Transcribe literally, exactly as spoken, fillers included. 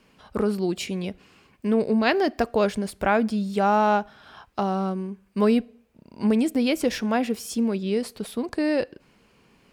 розлучені. Ну, у мене також, насправді, я... Е, мої, мені здається, що майже всі мої стосунки